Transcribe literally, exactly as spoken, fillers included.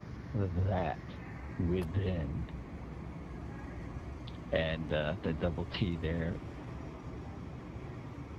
that within. And uh, the double T there